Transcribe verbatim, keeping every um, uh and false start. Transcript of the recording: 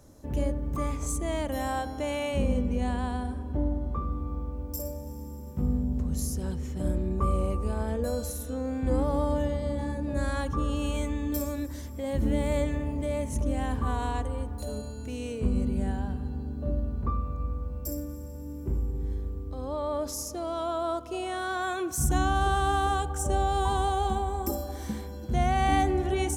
Che tessera pedia Pussafa megalo su nolla Naginnun le vende schiahari tupiria O so chiam saxo